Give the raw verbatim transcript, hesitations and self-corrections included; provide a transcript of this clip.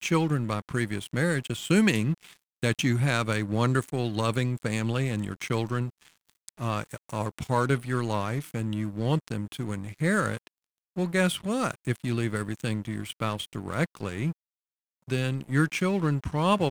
children by previous marriage, assuming that you have a wonderful, loving family and your children uh, are part of your life and you want them to inherit, well, guess what? If you leave everything to your spouse directly, then your children probably